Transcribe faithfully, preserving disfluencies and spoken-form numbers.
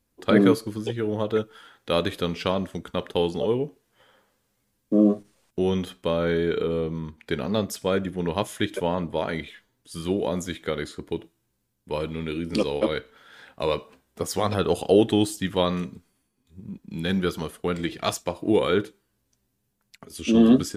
Teilkaskoversicherung hatte, da hatte ich dann einen Schaden von knapp tausend Euro. Mhm. Und bei ähm, den anderen zwei, die wo nur Haftpflicht waren, war eigentlich so an sich gar nichts kaputt. War halt nur eine Riesensauerei. Aber das waren halt auch Autos, die waren, nennen wir es mal freundlich, Asbach uralt. Also schon mhm. so ein bisschen